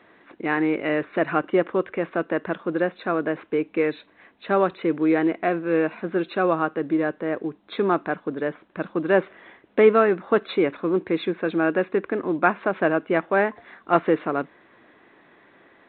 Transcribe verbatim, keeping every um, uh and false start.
yani serhatiye podcasta te perxudres çawa dest pêkir çawa çêbû yani ev hizir çawa hate bîrate û çima perxudres perxudres peyva wê bi xwe çi ye dixwazin pêşî wisa ji me re dest pê bikin û behsa serhatiya xwe a sê salan